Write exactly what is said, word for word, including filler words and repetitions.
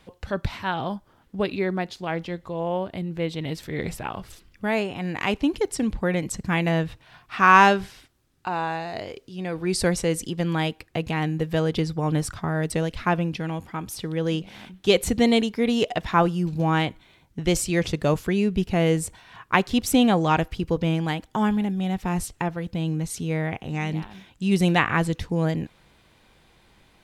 propel what your much larger goal and vision is for yourself. Right. And I think it's important to kind of have, uh, you know, resources, even like, again, the Village's wellness cards, or like having journal prompts to really yeah. get to the nitty gritty of how you want this year to go for you. Because I keep seeing a lot of people being like, oh, I'm going to manifest everything this year and yeah. using that as a tool. And